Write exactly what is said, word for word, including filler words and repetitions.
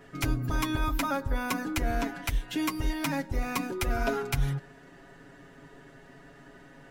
Took my love for granted, treat me like that.